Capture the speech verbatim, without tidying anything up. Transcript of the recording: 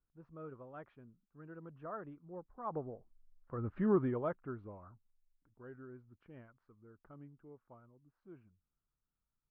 This mode of election rendered a majority more probable, for the fewer the electors are, the greater is the chance of their coming to a final decision.